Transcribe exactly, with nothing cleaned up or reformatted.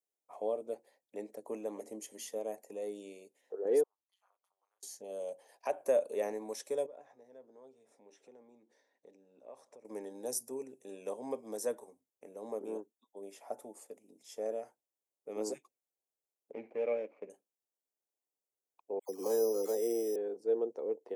الحوار ده، اللي انت كل لما تمشي في الشارع تلاقي ناس. ايوه. بس آه، حتى يعني المشكلة بقى احنا هنا بنواجه في مشكلة مين الأخطر من الناس دول؟ اللي هم بمزاجهم، اللي هم بينزلوا امم. ويشحتوا في الشارع امم. بمزاجهم. انت ايه رأيك في ده؟ والله هو رأيي زي ما انت قلت.